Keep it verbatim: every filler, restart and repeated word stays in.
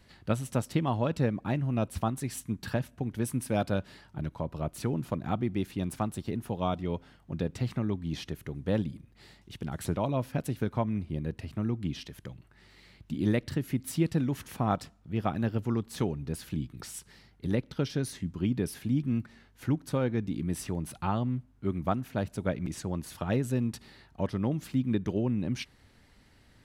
Das ist das Thema heute im hundertzwanzigsten Treffpunkt Wissenswerte, eine Kooperation von R B B vierundzwanzig Inforadio und der Technologiestiftung Berlin. Ich bin Axel Dorloff, herzlich willkommen hier in der Technologiestiftung. Die elektrifizierte Luftfahrt wäre eine Revolution des Fliegens. Elektrisches, hybrides Fliegen, Flugzeuge, die emissionsarm, irgendwann vielleicht sogar emissionsfrei sind, autonom fliegende Drohnen im